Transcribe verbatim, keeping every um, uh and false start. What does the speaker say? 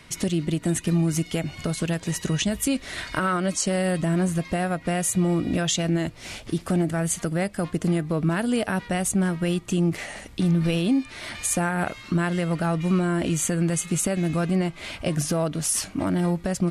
istoriji britanske muzike, to su rekli stručnjaci, a ona će danas da peva pesmu još jedne ikone dvadesetog veka, u pitanju je Bob Marley, a pesma Waiting in Vain sa Marleyevog albuma iz sedamdeset sedme godine Exodus. Ona je ovu pesmu